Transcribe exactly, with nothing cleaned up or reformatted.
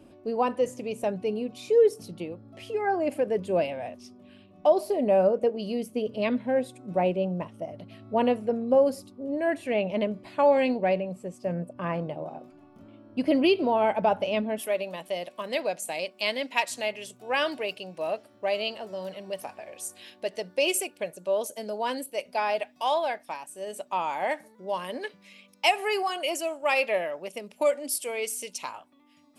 We want this to be something you choose to do purely for the joy of it. Also know that we use the Amherst writing method, one of the most nurturing and empowering writing systems I know of. You can read more about the Amherst writing method on their website and in Pat Schneider's groundbreaking book, Writing Alone and with Others. But the basic principles and the ones that guide all our classes are, one, everyone is a writer with important stories to tell.